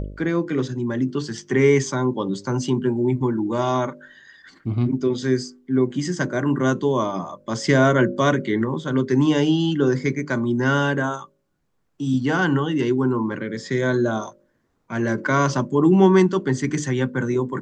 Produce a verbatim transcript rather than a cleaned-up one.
creo que los animalitos se estresan cuando están siempre en un mismo lugar. Ujú. Entonces lo quise sacar un rato a pasear al parque, ¿no? O sea, lo tenía ahí, lo dejé que caminara y ya, ¿no? Y de ahí, bueno, me regresé a la, a la casa. Por un momento pensé que se había perdido